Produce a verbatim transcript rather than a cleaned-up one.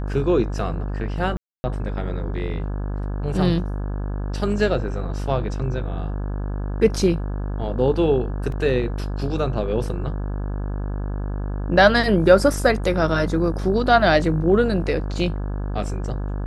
그거 있지 않아? 그 해안 같은 데 가면은 우리 항상 응. 천재가 되잖아. 수학의 천재가. 그치. 어, 너도 그때 구구단 다 외웠었나? 나는 여섯 살 때 가가지고 구구단을 아직 모르는 때였지. 아, 진짜?